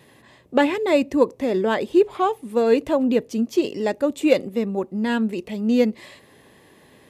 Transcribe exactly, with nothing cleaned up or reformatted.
Bài hát này thuộc thể loại hip hop với thông điệp chính trị là câu chuyện về một nam vị thành niên